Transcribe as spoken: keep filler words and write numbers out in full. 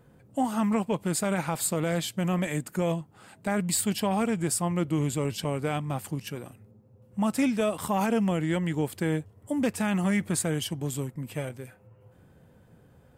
او همراه با پسر هفت سالش به نام ادگار در بیست و چهارم دسامبر دو هزار و چهارده مفقود شدند. ماتیلدا خواهر ماریا میگفته اون به تنهایی پسرشو بزرگ میکرده.